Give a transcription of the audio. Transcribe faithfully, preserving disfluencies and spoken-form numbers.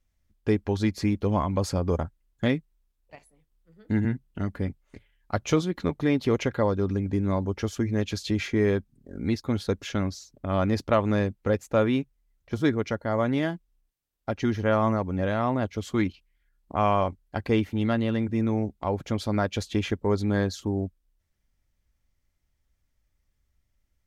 tej pozícii toho ambasádora. Hej? Presne. Mhm. Mhm, OK. A čo zvyknú klienti očakávať od LinkedInu, alebo čo sú ich najčastejšie misconceptions, nesprávne predstavy, čo sú ich očakávania, a či už reálne alebo nereálne, a čo sú ich, a aké ich vnímanie LinkedInu, a v čom sa najčastejšie, povedzme, sú